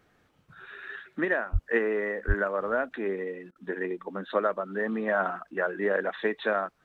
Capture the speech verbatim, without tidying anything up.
Mira, eh, la verdad que desde que comenzó la pandemia y al día de la fecha